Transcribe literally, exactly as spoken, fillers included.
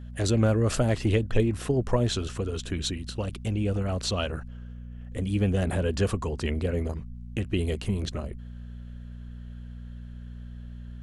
As a matter of fact, he had paid full prices for those two seats like any other outsider, and even then had a difficulty in getting them, it being a King's night.